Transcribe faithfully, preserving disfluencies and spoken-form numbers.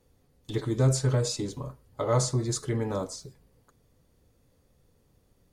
ликвидации расизма, расовой дискриминации.